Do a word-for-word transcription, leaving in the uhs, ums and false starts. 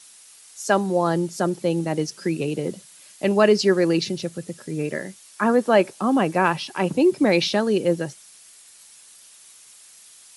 someone, something that is created? And what is your relationship with the creator? I was like, oh my gosh, I think Mary Shelley is a